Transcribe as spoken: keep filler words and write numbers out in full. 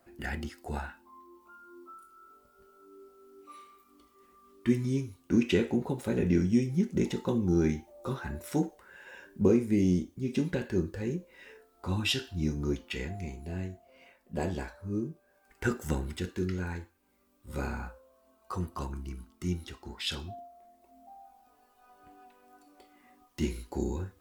đã đi qua. Tuy nhiên, tuổi trẻ cũng không phải là điều duy nhất để cho con người có hạnh phúc, bởi vì như chúng ta thường thấy, có rất nhiều người trẻ ngày nay đã lạc hướng, thất vọng cho tương lai và không còn niềm tin cho cuộc sống. Tiền của